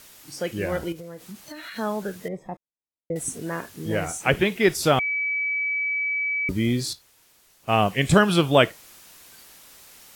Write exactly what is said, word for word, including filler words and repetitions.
Just like you yeah. weren't leaving like, what the hell did this happen? This and that. And yeah, this. I think it's um, movies. Um, in terms of like